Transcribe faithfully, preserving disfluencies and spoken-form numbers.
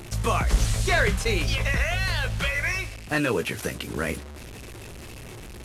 Bart, guaranteed. Yeah, baby! I know what you're thinking, right?